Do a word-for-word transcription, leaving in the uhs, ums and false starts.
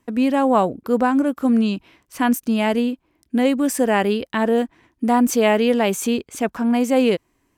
आरबी रावआव गोबां रोखोमनि सानस्नियारि, नै बोसोरारि आरो दानसेयारि लाइसि सेबखांनाय जायो।